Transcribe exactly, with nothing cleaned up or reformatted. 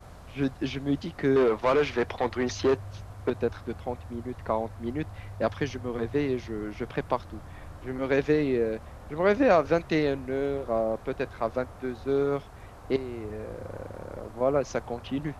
je, je me dis que voilà, je vais prendre une sieste peut-être de trente minutes, quarante minutes, et après je me réveille et je, je prépare tout. Je me réveille, euh, je me réveille à vingt et une heures, à, peut-être à vingt-deux heures, et euh, voilà, ça continue.